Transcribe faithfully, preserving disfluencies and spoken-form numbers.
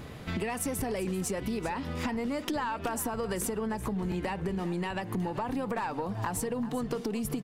Gracias a la iniciativa, Janenetla ha pasado de ser una comunidad denominada como Barrio Bravo a ser un punto turístico